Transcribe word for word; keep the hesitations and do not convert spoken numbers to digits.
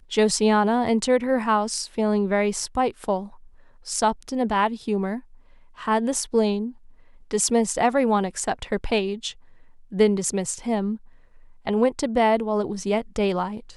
Josiana entered her house feeling very spiteful, supped in a bad humor, had the spleen, dismissed everyone except her page, then dismissed him, and went to bed while it was yet daylight.